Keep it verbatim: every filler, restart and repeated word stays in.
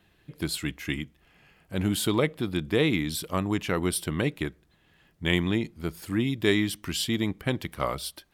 this retreat, and who selected the days on which I was to make it, namely the three days preceding Pentecost